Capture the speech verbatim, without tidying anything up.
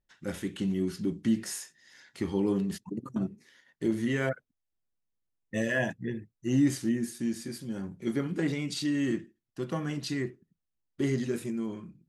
da fake news do Pix que rolou no Instagram, eu via. É, isso, isso, isso, isso mesmo. Eu via muita gente totalmente perdida assim no,